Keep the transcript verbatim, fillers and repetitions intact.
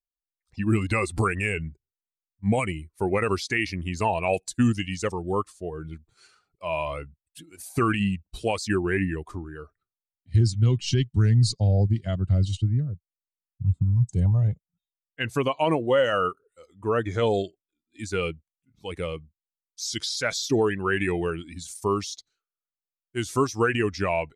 he really does bring in money for whatever station he's on, all two that he's ever worked for in a uh, thirty-plus year radio career. His milkshake brings all the advertisers to the yard. Mm-hmm. Damn right. And for the unaware, Greg Hill is a like a success story in radio where his first his first radio job